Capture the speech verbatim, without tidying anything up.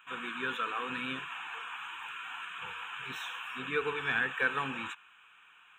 तो videos allow नहीं है। इस वीडियो को भी मैं ऐड कर रहा हूँ बीच